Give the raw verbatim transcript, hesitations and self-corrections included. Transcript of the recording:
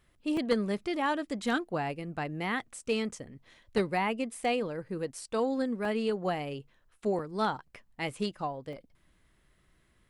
He had been lifted out of the junk wagon by Matt Stanton, the ragged sailor who had stolen Ruddy away, for luck, as he called it.